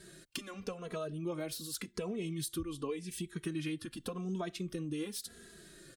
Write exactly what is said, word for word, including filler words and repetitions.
que não estão naquela língua versus os que estão, e aí mistura os dois e fica aquele jeito que todo mundo vai te entender